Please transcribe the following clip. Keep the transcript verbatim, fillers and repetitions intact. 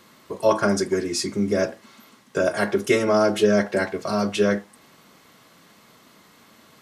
all kinds of goodies. You can get the active game object, active object,